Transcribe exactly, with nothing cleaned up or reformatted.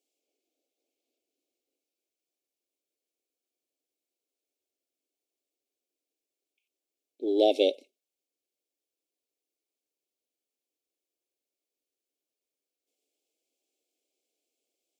Love it.